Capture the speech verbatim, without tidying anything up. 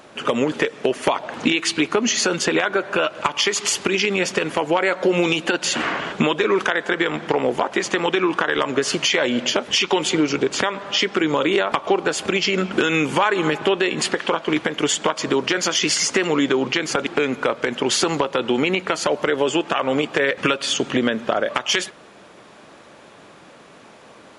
că multe o fac. Îi explicăm și să înțeleagă că acest sprijin este în favoarea comunității. Modelul care trebuie promovat este modelul care l-am găsit și aici, și Consiliul Județean, și Primăria acordă sprijin în varii metode Inspectoratului pentru Situații de Urgență și Sistemului de Urgență, încă pentru sâmbătă, duminică s-au prevăzut anumite plăți suplimentare. Acest